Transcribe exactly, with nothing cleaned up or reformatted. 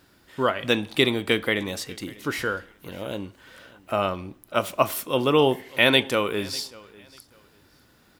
right. than getting a good grade in the S A T. For sure. You know, and um, a, a, a little anecdote is